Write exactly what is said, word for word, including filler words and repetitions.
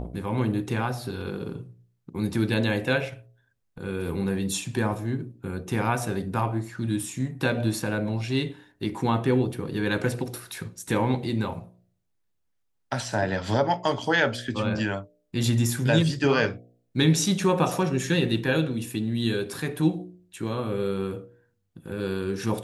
mais vraiment une terrasse. Euh, on était au dernier étage. Euh, on avait une super vue, euh, terrasse avec barbecue dessus, table de salle à manger et coin apéro, tu vois. Il y avait la place pour tout, tu vois. C'était vraiment énorme. Ah, ça a l'air vraiment incroyable ce que tu me Ouais. dis là. Et j'ai des La souvenirs, vie tu de vois. rêve. Même si, tu vois, parfois, je me souviens, il y a des périodes où il fait nuit euh, très tôt, tu vois. euh, euh, genre